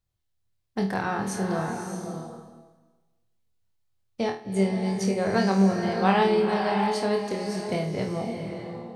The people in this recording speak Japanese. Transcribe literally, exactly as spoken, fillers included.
なんか、あ、その、いや、全然違う。なんかもうね、笑いながら喋ってる時点でもう、